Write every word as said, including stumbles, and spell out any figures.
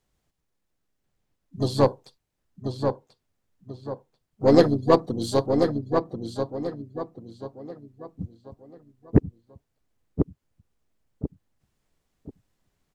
بالظبط بالظبط بالظبط بقول لك بالظبط بالظبط بقول لك بالظبط بالظبط بقول لك بالظبط بالظبط بقول لك بالظبط بالظبط بقول لك بالظبط بالظبط